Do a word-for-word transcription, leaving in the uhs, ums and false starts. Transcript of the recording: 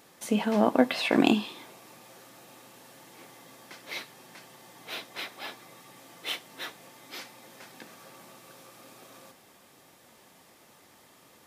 See how well it works for me.